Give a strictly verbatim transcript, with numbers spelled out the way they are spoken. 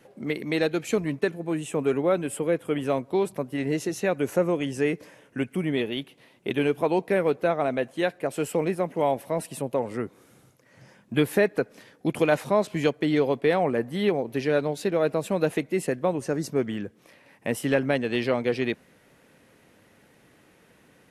Mais, mais l'adoption d'une telle proposition de loi ne saurait être mise en cause tant il est nécessaire de favoriser le tout numérique et de ne prendre aucun retard en la matière, car ce sont les emplois en France qui sont en jeu. De fait, outre la France, plusieurs pays européens, on l'a dit, ont déjà annoncé leur intention d'affecter cette bande aux services mobiles. Ainsi, l'Allemagne a déjà engagé des